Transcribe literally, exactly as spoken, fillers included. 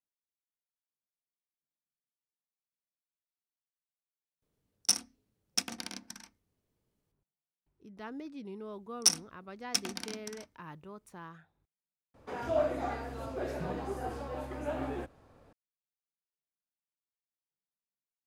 Ìdá méjì nínú ọgọ́rùn-ún àbájáde jẹ́ àádọ́ta.